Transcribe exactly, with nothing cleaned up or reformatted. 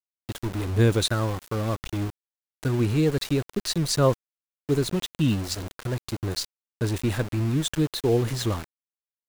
It will be a nervous hour for our Pew, though we hear that he acquits himself with as much ease and collectedness as if he had been used to it all his life.